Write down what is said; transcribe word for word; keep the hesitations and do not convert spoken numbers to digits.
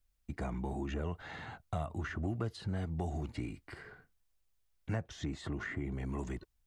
říkám bohužel, a už vůbec ne bohutík. Nepřísluší mi mluvit